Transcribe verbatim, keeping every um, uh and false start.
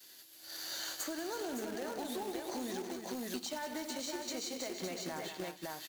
Fırının önünde uzun bir kuyruk, kuyruk. İçeride çeşit çeşit ekmekler. ekmekler.